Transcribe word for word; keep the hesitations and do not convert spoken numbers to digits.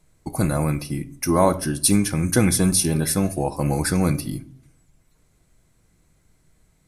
困难问题主要指京城正身其人的生活和谋生问题。